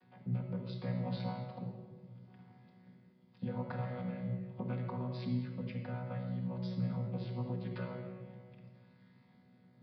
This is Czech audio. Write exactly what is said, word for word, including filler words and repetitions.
nebezpečného sládku. Jeho krajany o Velikonocích očekávají mocného osvoboditele.